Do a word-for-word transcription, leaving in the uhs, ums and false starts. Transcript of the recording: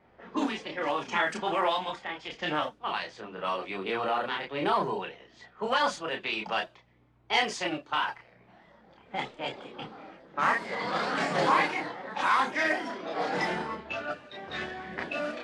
Who is the heroic character? But we're all most anxious to know. Well, I assume that all of you here would automatically know who it is. Who else would it be but Ensign Parker? Parker? Parker? Parker?